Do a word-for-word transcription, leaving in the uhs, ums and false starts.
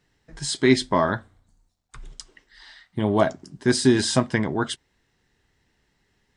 the space bar, you know what, this is something that works